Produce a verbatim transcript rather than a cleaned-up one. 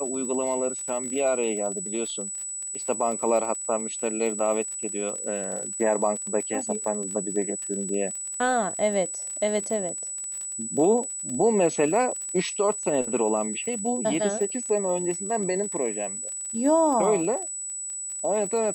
uygulamaları şu an bir araya geldi biliyorsun. İşte bankalar hatta müşterileri davet ediyor. E, diğer bankadaki hesaplarınızı da bize getirin diye. Ha evet. Evet evet. Bu bu mesela üç dört senedir olan bir şey. Bu yedi Aha. sekiz sene öncesinden benim projemdi. Ya. Öyle. Evet evet.